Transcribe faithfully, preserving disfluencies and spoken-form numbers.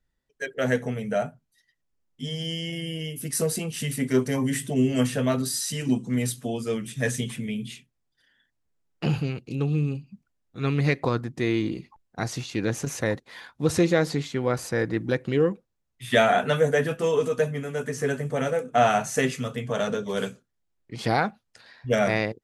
Para recomendar. E ficção científica, eu tenho visto uma chamada Silo com minha esposa ulti- recentemente. Uhum. Não, não me recordo de ter assistido essa série. Você já assistiu a série Black Mirror? Já, na verdade, eu tô, eu tô terminando a terceira temporada, a sétima temporada agora. Já? Já. É,